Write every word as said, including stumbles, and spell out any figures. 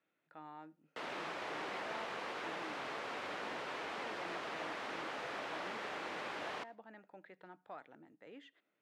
a hanem konkrétan a parlamentbe is,